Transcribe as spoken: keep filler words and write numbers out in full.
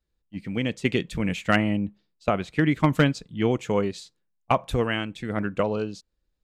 You can win a ticket to an Australian cybersecurity conference, your choice, up to around two hundred dollars.